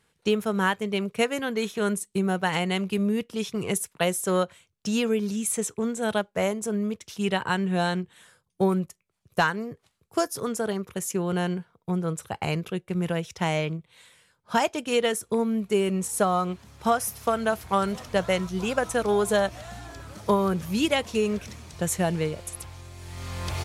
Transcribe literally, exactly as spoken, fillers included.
dem Format, in dem Kevin und ich uns immer bei einem gemütlichen Espresso die Releases unserer Bands und Mitglieder anhören und dann kurz unsere Impressionen und unsere Eindrücke mit euch teilen. Heute geht es um den Song Post von der Front der Band Leberzirrhose und wie der klingt, das hören wir jetzt.